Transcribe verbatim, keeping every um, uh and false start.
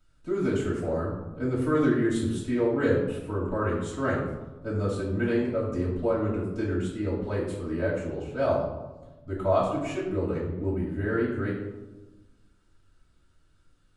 Through this reform, and the further use of steel ribs for imparting strength, and thus admitting of the employment of thinner steel plates for the actual shell, the cost of shipbuilding will be very great.